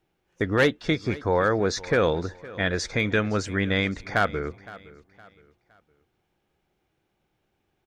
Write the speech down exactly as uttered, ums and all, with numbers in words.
The great Kikikor was killed, and his kingdom was renamed Kabu.